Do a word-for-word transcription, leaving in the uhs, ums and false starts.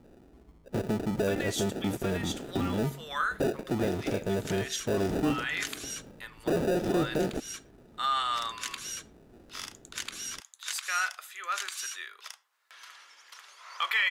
I think he died. I think he said one oh four. Again, checking the fish for the five and one oh one. Um, just got a few others to do. Okay,